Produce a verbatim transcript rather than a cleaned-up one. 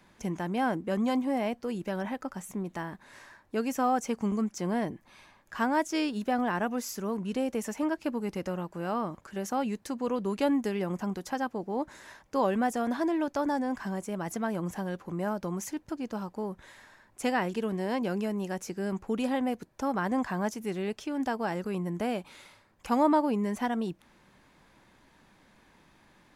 된다면 몇 년 후에 또 입양을 할 것 같습니다. 여기서 제 궁금증은 강아지 입양을 알아볼수록 미래에 대해서 생각해보게 되더라고요. 그래서 유튜브로 노견들 영상도 찾아보고 또 얼마 전 하늘로 떠나는 강아지의 마지막 영상을 보며 너무 슬프기도 하고 제가 알기로는 영희 언니가 지금 보리 할매부터 많은 강아지들을 키운다고 알고 있는데 경험하고 있는 사람이